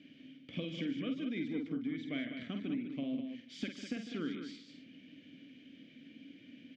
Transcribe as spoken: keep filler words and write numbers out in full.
posters. Most of these were produced by a company called Successories.